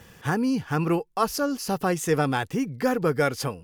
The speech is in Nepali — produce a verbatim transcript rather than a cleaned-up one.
हामी हाम्रो असल सफाइ सेवामाथि गर्व गर्छौँ।